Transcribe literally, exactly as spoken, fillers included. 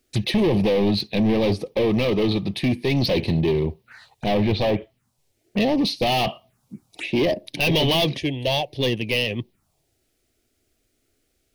to two of those and realized, oh no, those are the two things I can do. And I was just like, yeah, I'll just stop. Shit. I'm allowed to not play the game.